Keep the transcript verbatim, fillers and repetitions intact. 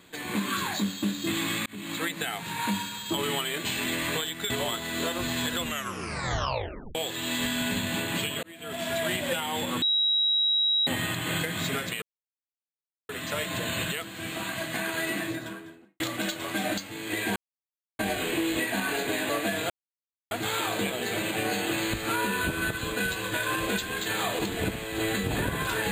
Three thou. Oh, we want in? Well, you could want. It don't matter. Both. So you're either three thou or. Okay, so that's pretty tight then. Yep.